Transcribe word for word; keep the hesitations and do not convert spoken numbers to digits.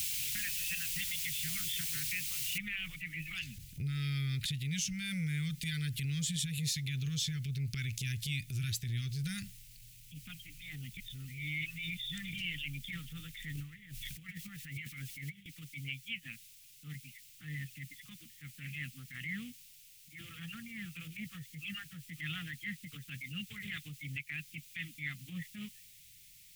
Πέρασε ένα θέμη και σε όλους τους ακροατές μας σήμερα από τη Βρισβάνη. Να ξεκινήσουμε με ό,τι ανακοινώσεις έχει συγκεντρώσει από την παροικιακή δραστηριότητα. Υπάρχει μια ανακοίνωση. Η Ελληνική Ορθόδοξη Ενορία της πόλης μας Αγία Παρασκευή υπό την αιγίδα του Αρχιεπισκόπου της Αυστραλίας Μακαρίου διοργανώνει εκδρομή προσκυνήματος στην Ελλάδα και στην Κωνσταντινούπολη από την δεκαπέντε Αυγούστου